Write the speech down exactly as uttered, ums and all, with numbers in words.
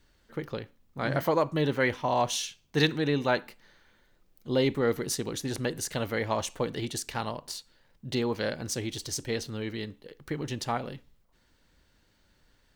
quickly. Like, mm. I felt that made a very harsh... They didn't really, like, labour over it too much. They just make this kind of very harsh point that he just cannot deal with it, and so he just disappears from the movie and pretty much entirely.